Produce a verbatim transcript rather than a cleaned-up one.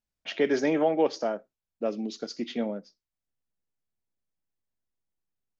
Acho que eles nem vão gostar das músicas que tinham antes.